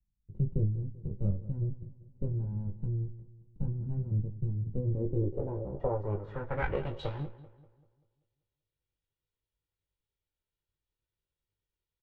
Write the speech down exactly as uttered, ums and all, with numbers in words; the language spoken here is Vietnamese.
chương trình để tuổi xem xem là trong trong hai lần được làm tên đấy thì mình sẽ làm những trò gì để cho các bạn đỡ nhàm chán.